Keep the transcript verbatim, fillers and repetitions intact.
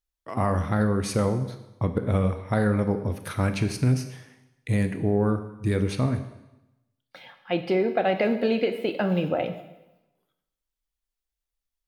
our higher selves, a, a higher level of consciousness, and or the other side? I do, but I don't believe it's the only way.